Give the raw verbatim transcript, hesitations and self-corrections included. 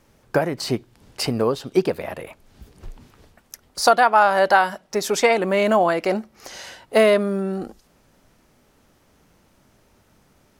gør det til, til noget, som ikke er hverdag. Så der var der det sociale med indover igen. Øhm